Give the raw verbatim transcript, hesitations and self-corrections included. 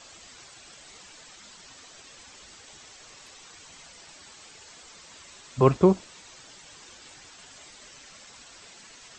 بورتو